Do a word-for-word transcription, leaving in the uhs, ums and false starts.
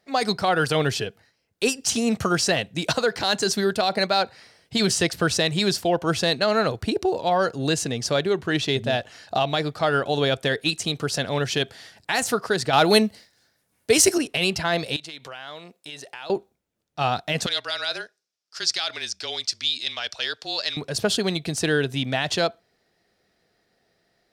Michael Carter's ownership, eighteen percent. The other contests we were talking about, he was six percent. He was four percent. No, no, no. People are listening. So I do appreciate that. Uh, Michael Carter all the way up there, eighteen percent ownership. As for Chris Godwin, basically anytime A J Brown is out, uh, Antonio Brown rather, Chris Godwin is going to be in my player pool. And especially when you consider the matchup